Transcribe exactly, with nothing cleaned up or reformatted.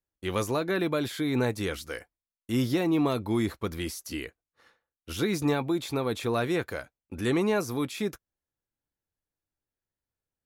и возлагали большие надежды, и я не могу их подвести. Жизнь обычного человека для меня звучит